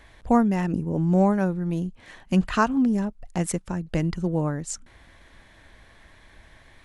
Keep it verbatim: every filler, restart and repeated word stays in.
Poor Mammy will mourn over me and coddle me up as if I'd been to the wars.